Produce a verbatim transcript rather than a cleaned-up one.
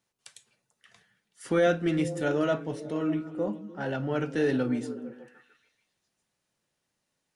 Fue administrador apostólico a la muerte del obispo.